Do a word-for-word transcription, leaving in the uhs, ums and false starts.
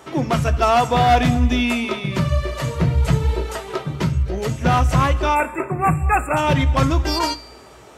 కుమసకా బారింది ఊట్లా సాయి కార్తిక్ ఒక్కసారి పలుకు